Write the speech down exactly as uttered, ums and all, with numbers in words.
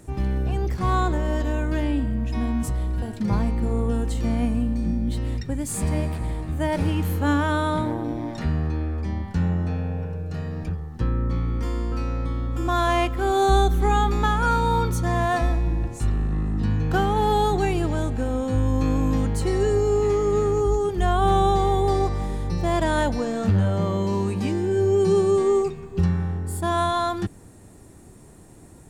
in colored arrangements that Michael will change with a stick that he found. Michael from mountains, go where you will go to know that I will know you some.